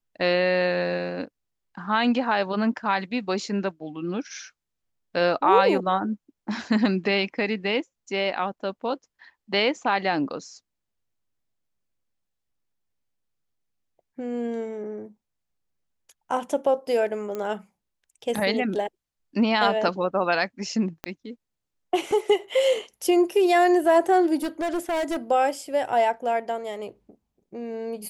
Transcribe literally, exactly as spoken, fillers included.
Ee, Hangi hayvanın kalbi başında bulunur? Ee, A. Oo. Yılan. B. Karides. C. Ahtapot. D. Salyangoz. Hmm. Ahtapot diyorum buna. Öyle mi? Kesinlikle. Niye Evet. ahtapot olarak düşündün peki? Çünkü yani zaten vücutları sadece baş ve ayaklardan yani ım,